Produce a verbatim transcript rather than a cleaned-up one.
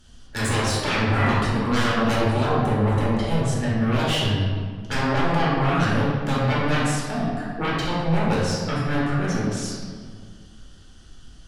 As I staggered to the ground, I viewed them with intense admiration. I wondered why the one that spoke would take notice of my presence.